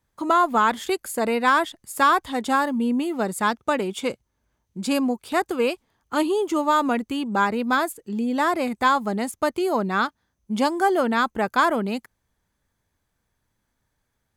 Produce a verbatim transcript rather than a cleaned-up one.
માં વાર્ષિક સરેરાશ સાત હજાર મીમી વરસાદ પડે છે, જે મુખ્યત્વે અહીં જોવા મળતી બારેમાસ લીલા રહેતા વનસ્પતિઓના જંગલોના પ્રકારોને